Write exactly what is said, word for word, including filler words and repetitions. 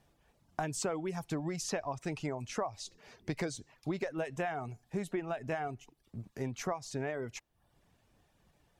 And so we have to reset our thinking on trust, because we get let down. Who's been let down in trust in an area of trust?